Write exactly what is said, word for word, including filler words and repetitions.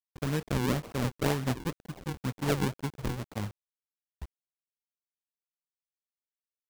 mettre un lien sur la page de substitution syllabique résultat.